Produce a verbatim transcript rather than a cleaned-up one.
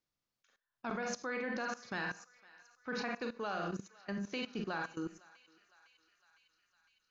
A respirator dust mask, protective gloves, and safety glasses.